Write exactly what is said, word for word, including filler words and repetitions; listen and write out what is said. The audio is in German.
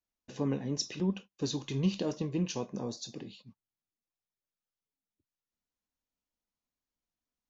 Der Formel eins Pilot versuchte nicht aus dem Windschatten auszubrechen.